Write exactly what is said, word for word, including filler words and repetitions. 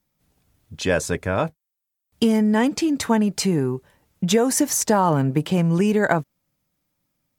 Jessica. In nineteen twenty-two, Joseph Stalin became leader of